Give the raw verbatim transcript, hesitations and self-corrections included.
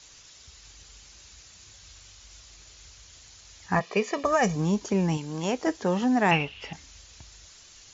А ты соблазнительный, мне это тоже нравится.